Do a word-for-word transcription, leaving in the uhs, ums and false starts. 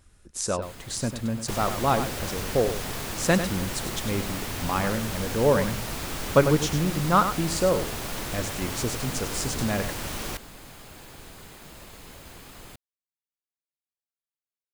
itself to sentiments about life as a whole, sentiments which may be admiring and adoring, but which need not be so, as the existence of systematic